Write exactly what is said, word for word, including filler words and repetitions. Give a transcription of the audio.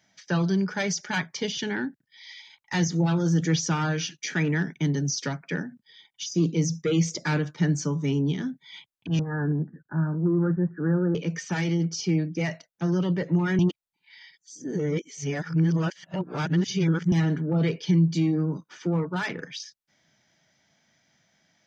Feldenkrais practitioner, as well as a dressage trainer and instructor. She is based out of Pennsylvania, and uh, we were just really excited to get a little bit more in and what it can do for riders.